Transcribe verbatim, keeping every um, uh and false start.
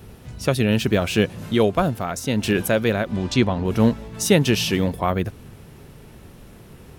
消息人士表示，有办法限制在未来 五 G 网络中限制使用华为的。